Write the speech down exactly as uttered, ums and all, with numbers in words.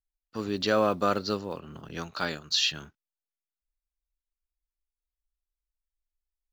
powiedziała bardzo wolno, jąkając się.